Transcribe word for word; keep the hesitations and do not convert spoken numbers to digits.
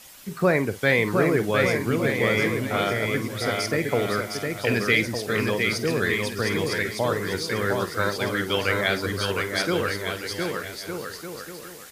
claim to fame really was really was a fifty percent stakeholder in the Daisy Springville Distillery, Springville State Park Distillery. We're currently rebuilding as a rebuilding distillery.